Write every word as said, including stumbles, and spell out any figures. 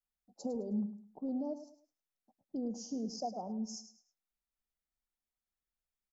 Tywyn, Gwynedd, Hugh Rhys Evans.